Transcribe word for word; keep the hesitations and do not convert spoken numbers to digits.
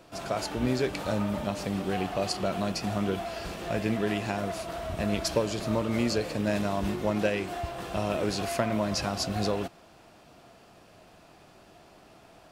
It's classical music and nothing really past about nineteen hundred. I didn't really have any exposure to modern music, and then um, one day uh, I was at a friend of mine's house and his older